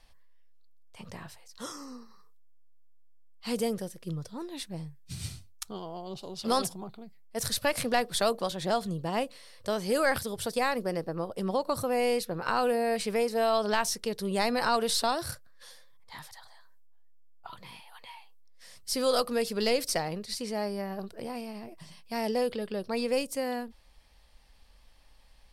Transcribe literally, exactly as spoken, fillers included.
Denkt David. Oh, hij denkt dat ik iemand anders ben. Oh, dat is alles heel ongemakkelijk. Het gesprek ging blijkbaar zo, ik was er zelf niet bij, dat het heel erg erop zat. Ja, ik ben net bij in Marokko geweest, bij mijn ouders. Je weet wel, de laatste keer toen jij mijn ouders zag. En David dacht, oh nee, oh nee. Dus die wilde ook een beetje beleefd zijn. Dus die zei, uh, ja, ja, ja, ja, leuk, leuk, leuk. Maar je weet... Uh,